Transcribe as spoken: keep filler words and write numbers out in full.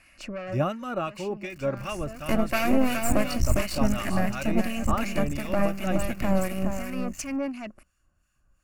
ધ્યાનમાં રાખો કે ગર્ભાવસ્થાના તબક્કાના આધારે આ શ્રેણીઓ બદલાઈ શકે છે.